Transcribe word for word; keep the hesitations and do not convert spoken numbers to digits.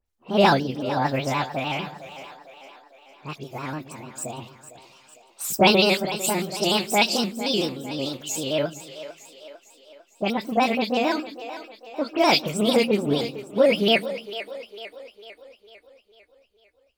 Hey, all you lovers out there. Happy Valentine's Day. Spending it with some jam session? You minx, you. Got nothing better to do? Well, good, because neither do we. We're here.